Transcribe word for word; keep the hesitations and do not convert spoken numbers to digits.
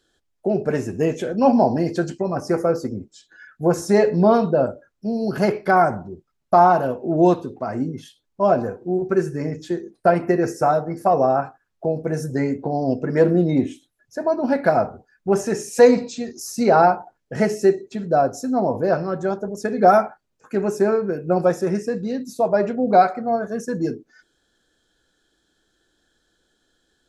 com o presidente, normalmente a diplomacia faz o seguinte: você manda um recado para o outro país. Olha, o presidente está interessado em falar com o presidente, com o primeiro-ministro. Você manda um recado. Você sente se há receptividade. Se não houver, não adianta você ligar, porque você não vai ser recebido, só vai divulgar que não é recebido.